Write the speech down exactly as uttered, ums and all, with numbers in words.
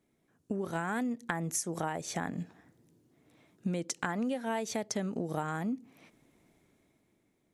Uran anzureichern. Mit angereichertem Uran